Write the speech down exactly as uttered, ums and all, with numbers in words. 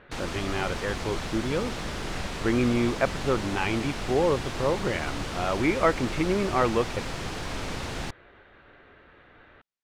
So I'm hanging out at Air Quote Studios, bringing you episode ninety-four of the program. Uh, we are continuing our look at